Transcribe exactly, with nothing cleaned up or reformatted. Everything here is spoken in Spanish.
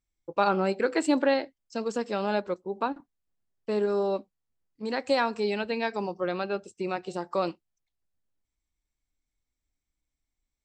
preocupado, ¿no? Y creo que siempre son cosas que a uno le preocupan, pero mira que aunque yo no tenga como problemas de autoestima quizás con